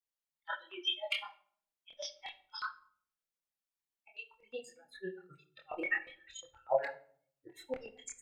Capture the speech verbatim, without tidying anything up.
打的越激烈，也是太不好。因为规定这个出入vittoria anche la sua paura, la furia